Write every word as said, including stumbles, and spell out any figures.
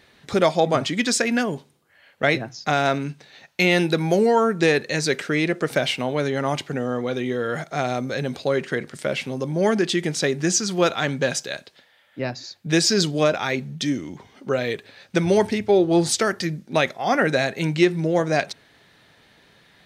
put a whole bunch. You could just say no, right? Yes. Um, and the more that as a creative professional, whether you're an entrepreneur or whether you're um, an employed creative professional, the more that you can say, this is what I'm best at. Yes. This is what I do, right? The more people will start to like honor that and give more of that